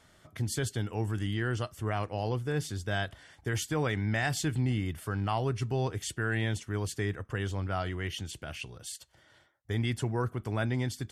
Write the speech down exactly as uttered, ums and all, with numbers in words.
consistent over the years throughout all of this is that there's still a massive need for knowledgeable, experienced real estate appraisal and valuation specialists. They need to work with the lending institutions